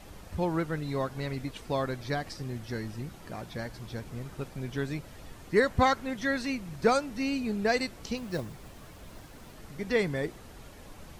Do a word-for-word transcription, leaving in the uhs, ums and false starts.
Pearl River, New York. Miami Beach, Florida. Jackson, New Jersey. God, Jackson checking in. Clifton, New Jersey. Deer Park, New Jersey. Dundee, United Kingdom. Good day, mate.